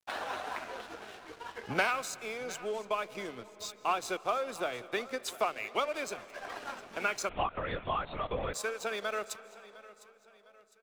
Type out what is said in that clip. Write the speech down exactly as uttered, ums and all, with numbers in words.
Mouse ears worn by humans. I suppose they think it's funny. Well, it isn't. And that's a mockery of mice and other boys. So it's only a matter of time.